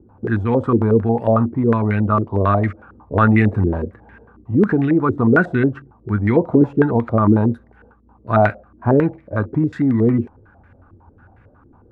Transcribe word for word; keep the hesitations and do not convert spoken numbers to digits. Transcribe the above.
It is also available on P R N dot live on the internet. You can leave us a message with your question or comment at hank at p c radio